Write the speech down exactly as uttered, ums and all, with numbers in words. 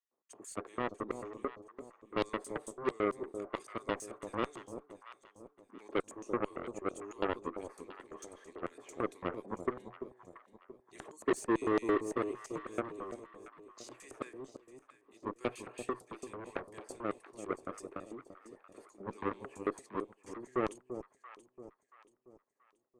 Je trouve ça bien d'avoir des enfants euh, à partir d'un certain âge. On va toujours, euh, tu vas toujours avoir des personnes qui vont chercher une relation à ton famille. Et je trouve que c'est réussi quand même de kiffer sa vie et de ne pas chercher spécialement la personne avec qui tu vas passer ta vie. Parce qu'au bout d'un moment, tu restes plus